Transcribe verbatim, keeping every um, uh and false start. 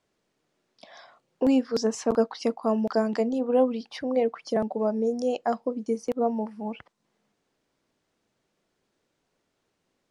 Uwivuza asabwa kujya kwa muganga nibura buri cyumweru kugira ngo bamenye aho bigeze bamuvura.